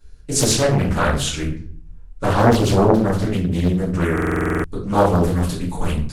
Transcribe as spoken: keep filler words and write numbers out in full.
It's a splendid kind of street. The house is old enough to be mean and dreary, but not old enough to be quaint.